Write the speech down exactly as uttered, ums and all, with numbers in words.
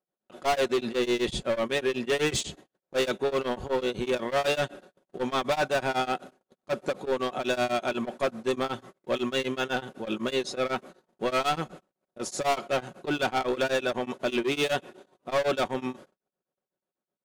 قائد الجيش أو أمير الجيش فيكون هي الراية، وما بعدها قد تكون على المقدمة والميمنة والميسرة والساقة، كل هؤلاء لهم ألوية أو لهم